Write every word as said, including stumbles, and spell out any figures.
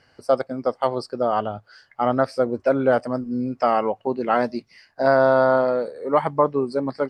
بتساعدك إن أنت تحافظ كده على على نَفْسك، بتقلل الاعتماد إن أنت على الوقود العادي. آآ الواحد برضه زي ما قُلت لك